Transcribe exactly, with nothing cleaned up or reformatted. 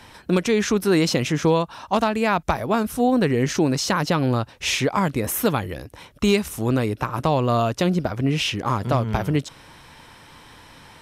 那么这一数字也显示说，澳大利亚百万富翁的人数呢下降了 十二点四万人，跌幅呢也达到了将近百分之十啊，到百分之